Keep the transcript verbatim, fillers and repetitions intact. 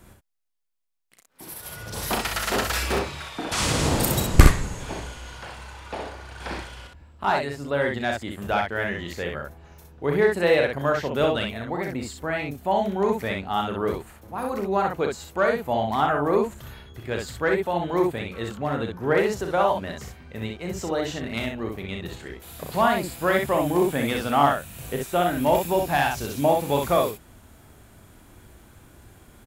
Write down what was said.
Hi, this is Larry Janeski from Doctor Energy Saver. We're here today at a commercial building and we're going to be spraying foam roofing on the roof. Why would we want to put spray foam on a roof? Because spray foam roofing is one of the greatest developments in the insulation and roofing industry. Applying spray foam roofing is an art. It's done in multiple passes, multiple coats.